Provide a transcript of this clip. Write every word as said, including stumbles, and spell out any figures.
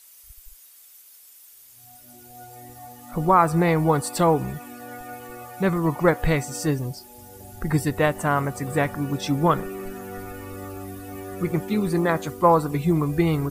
A wise man once told me, never regret past decisions, because at that time it's exactly what you wanted. We confuse the natural flaws of a human being with